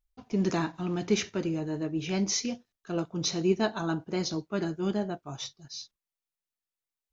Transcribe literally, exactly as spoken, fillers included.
tindrà el mateix període de vigència que la concedida a l'empresa operadora d'apostes.